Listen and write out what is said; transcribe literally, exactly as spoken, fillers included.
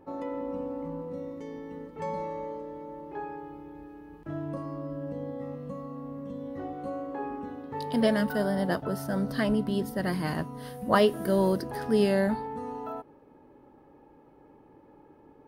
And then I'm filling it up with some tiny beads that I have. White, gold, clear.